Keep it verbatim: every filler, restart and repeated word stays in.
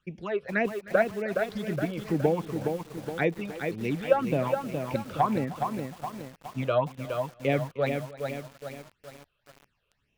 He plays, and that's, that's what I think he can be for both. For both, for both. I think I Le'Veon Bell can come in, come in, you know, you know, every, like, like, like, like,